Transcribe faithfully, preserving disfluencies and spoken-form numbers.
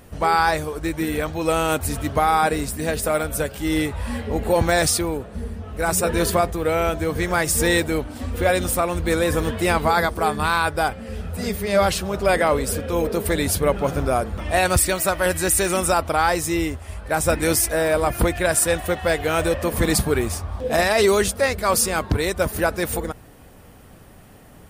Bairro de, de ambulantes, de bares, de restaurantes aqui, o comércio, graças a Deus, faturando. Eu vim mais cedo, fui ali no salão de beleza, não tinha vaga para nada. Enfim, eu acho muito legal isso, tô, tô feliz pela oportunidade. É, nós tivemos essa festa dezesseis anos atrás e, graças a Deus, ela foi crescendo, foi pegando, eu tô feliz por isso. É, e hoje tem calcinha preta, já tem fogo na...